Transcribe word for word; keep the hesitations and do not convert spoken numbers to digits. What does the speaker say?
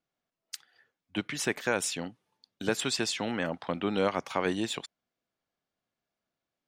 Depuis sa création, l'association met un point d'honneur à travailler sur